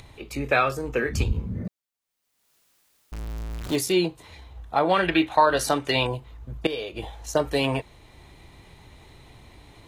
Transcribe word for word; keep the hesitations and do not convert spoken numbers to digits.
two thousand thirteen. You see, I wanted to be part of something big, something